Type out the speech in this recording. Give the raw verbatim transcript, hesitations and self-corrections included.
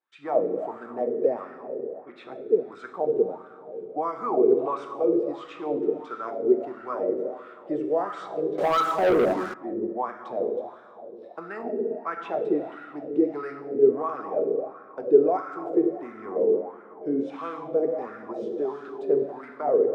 Yo from the neck down, which I think was a compliment. Wahoo had lost both his children to that wicked wave. His wife's entire family had been wiped out. And then I chatted with giggling Neralia, a delightful fifteen-year-old whose home back then was still a temporary barrack.